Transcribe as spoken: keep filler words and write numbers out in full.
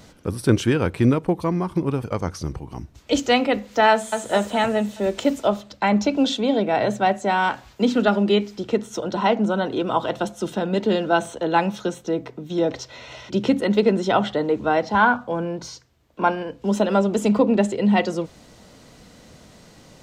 Was ist denn schwerer, Kinderprogramm machen oder Erwachsenenprogramm? Ich denke, dass das Fernsehen für Kids oft ein Ticken schwieriger ist, weil es ja nicht nur darum geht, die Kids zu unterhalten, sondern eben auch etwas zu vermitteln, was langfristig wirkt. Die Kids entwickeln sich auch ständig weiter und man muss dann immer so ein bisschen gucken, dass die Inhalte so